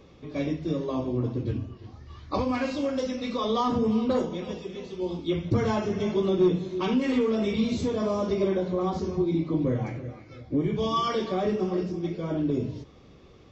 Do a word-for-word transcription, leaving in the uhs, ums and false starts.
കരുത്ത് അള്ളാഹു കൊടുത്തിട്ടുണ്ട്. അപ്പൊ മനസ്സുകൊണ്ട് ചിന്തിക്കും അള്ളാഹു ഉണ്ടോ എന്ന് ചിന്തിച്ചു പോകും. എപ്പോഴാ ചിന്തിക്കുന്നത്? അങ്ങനെയുള്ള നിരീശ്വരവാദികളുടെ ക്ലാസ്സിൽ പോയിരിക്കുമ്പോഴാണ്. ഒരുപാട് കാര്യം നമ്മൾ ചിന്തിക്കാറുണ്ട്.